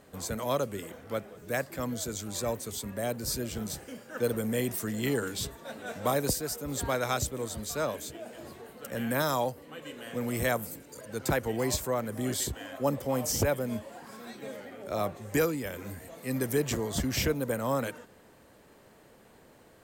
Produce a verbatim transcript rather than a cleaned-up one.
and ought to be, but that comes as a result of some bad decisions that have been made for years by the systems, by the hospitals themselves. And now, when we have the type of waste, fraud, and abuse, one point seven uh, billion individuals who shouldn't have been on it